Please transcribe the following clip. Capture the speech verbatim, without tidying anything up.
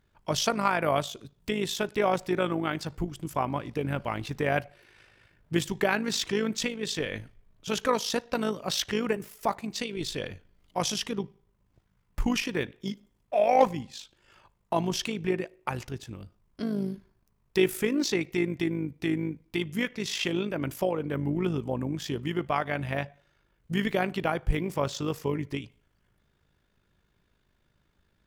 Og sådan har jeg det også. Det er, så, det er også det, der nogle gange tager pusten fra mig i den her branche. Det er, at hvis du gerne vil skrive en tv-serie, så skal du sætte dig ned og skrive den fucking tv-serie. Og så skal du pushe den i årevis. Og måske bliver det aldrig til noget. Mm. Det findes ikke. Det er, en, det, er en, det, er en, det er virkelig sjældent, at man får den der mulighed, hvor nogen siger, vi vil bare gerne have, vi vil gerne give dig penge for at sidde og få en idé.